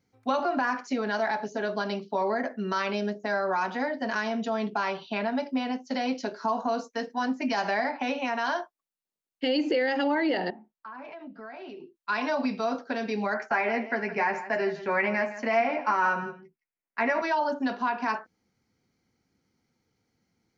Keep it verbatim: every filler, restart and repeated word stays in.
Welcome back to another episode of Lending Forward. My name is Sarah Rogers, and I am joined by Hannah McManus today to co-host this one together. Hey, Hannah. Hey, Sarah. How are you? I am great. I know we both couldn't be more excited for the guest that is joining us today. Um, I know we all listen to podcasts